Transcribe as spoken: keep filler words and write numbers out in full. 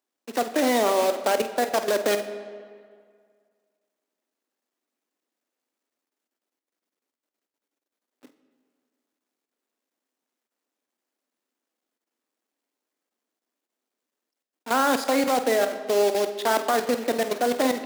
निकलते हैं और तारीख तय कर लेते हैं। हाँ सही बात है यार, तो चार पाँच दिन के लिए निकलते हैं।